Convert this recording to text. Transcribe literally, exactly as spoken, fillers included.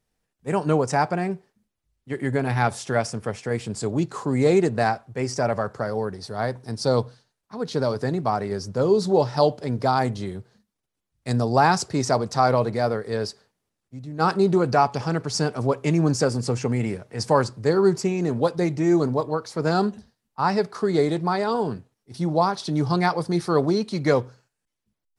They don't know what's happening. You're, you're going to have stress and frustration. So we created that based out of our priorities, right? And so I would share that with anybody is those will help and guide you. And the last piece I would tie it all together is you do not need to adopt one hundred percent of what anyone says on social media as far as their routine and what they do and what works for them. I have created my own. If you watched and you hung out with me for a week, you go,